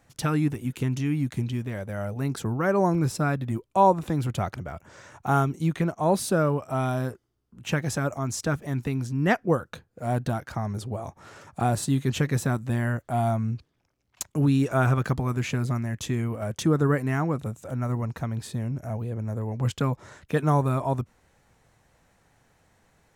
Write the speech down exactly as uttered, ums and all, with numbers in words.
tell you that you can do, you can do there. There are links right along the side to do all the things we're talking about. Um, you can also uh, check us out on stuff and things network dot com as well. Uh, so you can check us out there. Um, we uh, have a couple other shows on there too. Uh, two other right now with a, another one coming soon. Uh, we have another one. We're still getting all the all the